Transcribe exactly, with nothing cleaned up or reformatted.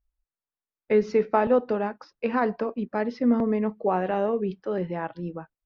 El cefalotórax es alto y parece más o menos cuadrado visto desde arriba.